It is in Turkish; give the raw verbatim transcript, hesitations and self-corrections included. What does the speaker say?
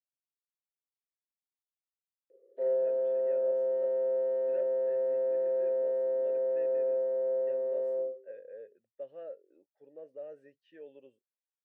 Güzel bir şey. Yani, aslında biraz, eee, zihnimizi nasıl, eee, eee, daha, ııı, kurnaz, daha zeki oluruz